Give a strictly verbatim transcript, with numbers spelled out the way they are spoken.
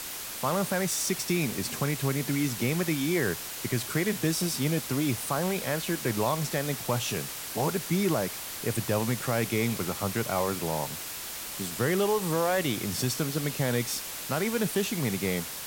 Final Fantasy sixteen is twenty twenty-three's Game of the Year because Creative Business Unit three finally answered the long-standing question, what would it be like if a Devil May Cry game was one hundred hours long? There's very little variety in systems and mechanics, not even a fishing minigame,